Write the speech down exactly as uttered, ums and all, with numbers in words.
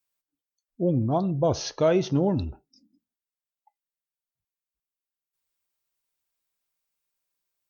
Ungan baska i snoren.